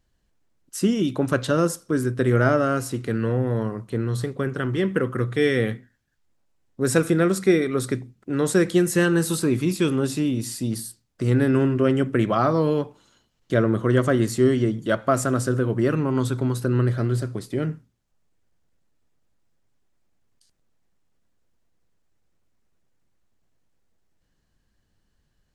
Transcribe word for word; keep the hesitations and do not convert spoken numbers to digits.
Sí, y con fachadas pues deterioradas y que no, que no se encuentran bien, pero creo que pues al final los que, los que, no sé de quién sean esos edificios, no sé si, si s- tienen un dueño privado que a lo mejor ya falleció y ya pasan a ser de gobierno, no sé cómo están manejando esa cuestión.